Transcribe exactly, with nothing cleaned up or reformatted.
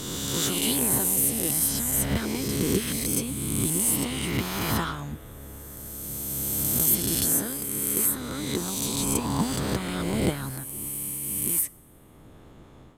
Aujourd'hui, les avancées de la science permettent de décrypter les mystères du pays pharaon. Dans cet épisode, les symboles de l'Antiquité entrent dans l'ère moderne.